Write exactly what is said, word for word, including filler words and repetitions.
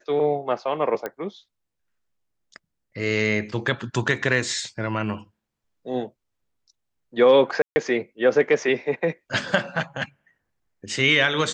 tú, Masón o Rosacruz? Eh, ¿tú qué, tú qué crees, hermano? Mm. Yo sé que sí, yo sé que sí. Sí, algo